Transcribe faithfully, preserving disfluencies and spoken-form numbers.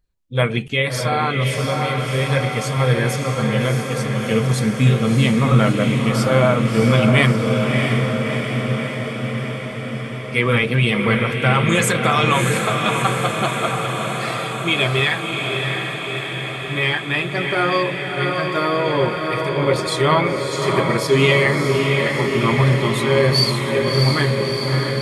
La riqueza no solamente es la riqueza material, sino también la riqueza en cualquier otro sentido también, ¿no? La, la riqueza de un alimento. Qué bueno, qué bien. Bueno, está muy acertado el nombre. Mira, mira, me ha, me ha encantado, me ha encantado esta conversación. Si te parece bien, continuamos entonces en otro momento.